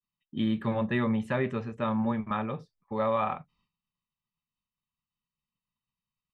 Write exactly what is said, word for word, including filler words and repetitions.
Y como te digo, mis hábitos estaban muy malos. Jugaba